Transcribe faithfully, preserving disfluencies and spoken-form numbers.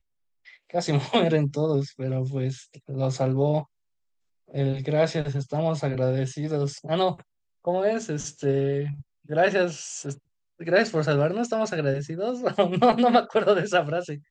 Casi mueren todos, pero pues lo salvó. El gracias, estamos agradecidos. Ah, no, ¿cómo es? Este, gracias, es- gracias por salvarnos, estamos agradecidos. No, no me acuerdo de esa frase.